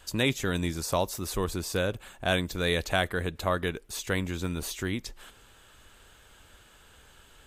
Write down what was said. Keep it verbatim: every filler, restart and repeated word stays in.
nature in these assaults, the sources said, adding to the attacker had targeted strangers in the street.